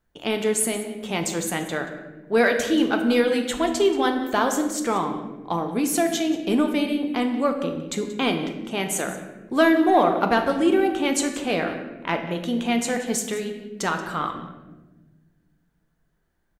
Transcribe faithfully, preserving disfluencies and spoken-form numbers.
Anderson Cancer Center, where a team of nearly twenty-one thousand strong are researching, innovating, and working to end cancer. Learn more about the leader in cancer care at making cancer history dot com.